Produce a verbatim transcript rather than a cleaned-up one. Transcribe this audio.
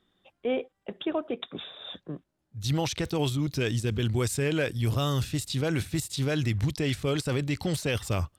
et pyrotechnie. Dimanche quatorze août, Isabelle Boissel, il y aura un festival, le Festival des Bouteilles Folles. Ça va être des concerts, ça?